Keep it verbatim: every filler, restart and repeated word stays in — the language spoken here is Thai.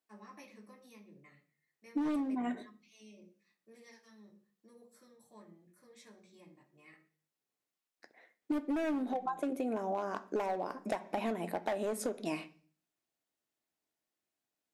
แต่ว่าไปเธอก็เนียนอยู่นะไม่ว่าจะเป็นเนียนนะเรื่องเพศเรื่องลูกครึ่งคนครึ่งเชิงเทียนแบบเนี้ยนิดนึงเพราะว่าจริงๆแล้วอะเราอะอยากไปทางไหนก็ไปให้สุดไง